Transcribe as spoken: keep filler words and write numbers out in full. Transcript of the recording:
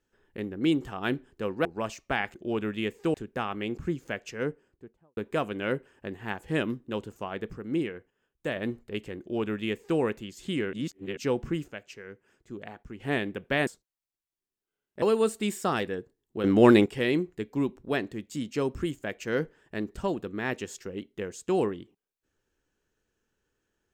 In the meantime, the rebels rushed back to order the authorities to Daming Prefecture to tell the governor and have him notify the premier. Then they can order the authorities here in the Zhou Prefecture to apprehend the bandits. So it was decided. When morning came, the group went to Jizhou Prefecture and told the magistrate their story.